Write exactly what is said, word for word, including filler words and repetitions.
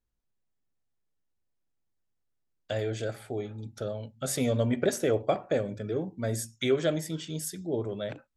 Aí eu já fui, então, assim, eu não me prestei ao papel, entendeu? Mas eu já me senti inseguro, né?